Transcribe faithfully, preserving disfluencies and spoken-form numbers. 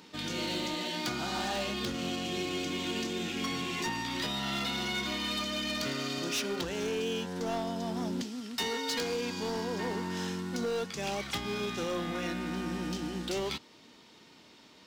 Push away from the table, look out through the window.